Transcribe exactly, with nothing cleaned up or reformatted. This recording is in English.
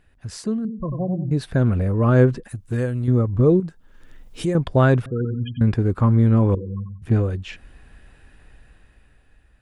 As soon as Pahom and his family arrived at their new abode, he applied for admission to the commune of a village.